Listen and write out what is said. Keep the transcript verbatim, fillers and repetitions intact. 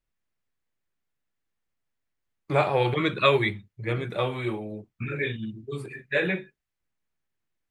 لا هو جامد قوي، جامد قوي، وكمان الجزء الثالث.